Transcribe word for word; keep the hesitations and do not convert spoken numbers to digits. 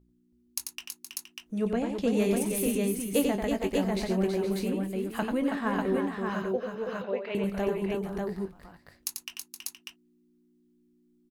Nyũmba ya K I C C ĩ gatagatĩ ka mũciĩ wa Nairobi hakuhĩ na handũ hahoĩkaine ta Uhuru Park.